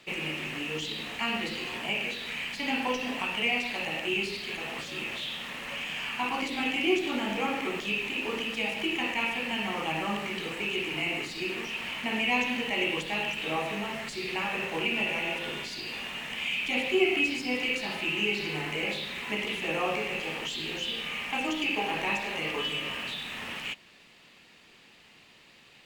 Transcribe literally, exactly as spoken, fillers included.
την επιβίωση, άντρες και γυναίκες, σε έναν κόσμο ακραίας καταπίεσης και κακουχίας. Από τις μαρτυρίες των ανδρών προκύπτει ότι και αυτοί κατάφερναν να οργανώνουν την τροφή και την ένδυσή τους, να μοιράζονται τα λιγοστά τους τρόφιμα, συχνά με πολύ μεγάλη αυτοθυσία. Και αυτοί επίσης έφτιαξαν φιλίες δυνατές, με τρυφερότητα και αφοσίωση, καθώς και υποκατάστατα οικογένειες.